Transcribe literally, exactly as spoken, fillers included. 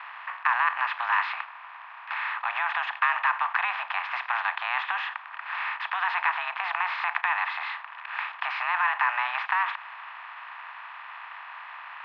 αλλά να σπουδάσει. Ο γιος τους ανταποκρίθηκε στις προσδοκίες τους, σπούδασε καθηγητής μέσης εκπαίδευσης και συνέβαλε τα μέγιστα